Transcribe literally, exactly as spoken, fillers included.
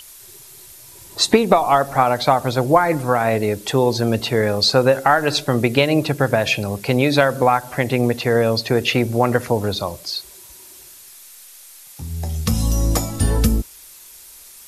Speedball Art Products offers a wide variety of tools and materials so that artists from beginning to professional can use our block printing materials to achieve wonderful results.